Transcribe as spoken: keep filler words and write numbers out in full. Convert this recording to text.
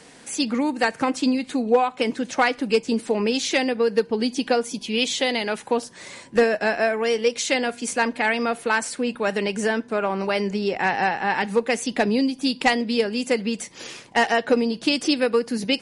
Group that continue to work and to try to get information about the political situation. And of course, the uh, uh, re-election of Islam Karimov last week was an example on when the uh, uh, advocacy community can be a little bit uh, uh, communicative about Uzbekistan.